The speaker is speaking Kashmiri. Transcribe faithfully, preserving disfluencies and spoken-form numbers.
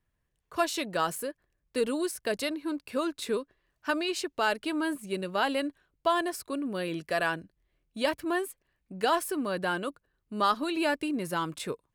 خۄشِک گاسہٕ تہٕ روٗس کچٮ۪ن ہُنٛد کھیٛوٚل چھُ ہمیشہِ پارکہِ منٛز یِنہٕ والٮ۪ن پانَس کُن مٲیِل کران، یَتھ منٛز گاسہٕ مٲدانُک ماحولیٲتی نظام چھُ۔